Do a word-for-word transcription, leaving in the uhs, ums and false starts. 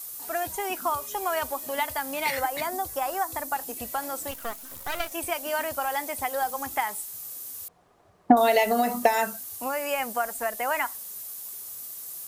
Aprovechó y dijo, yo me voy a postular también al Bailando, que ahí va a estar participando su hijo. Hola Chisi, aquí Barbie Corbalán te saluda, ¿cómo estás? Hola, ¿cómo estás? Muy bien, por suerte. Bueno,